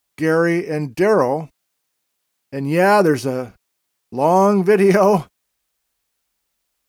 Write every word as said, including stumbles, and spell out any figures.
Gary and Daryl. And yeah, there's a long video